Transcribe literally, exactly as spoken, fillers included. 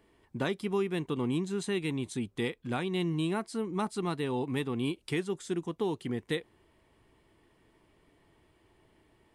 大規模イベントの人数制限について来年にがつ末までをめどに継続することを決めて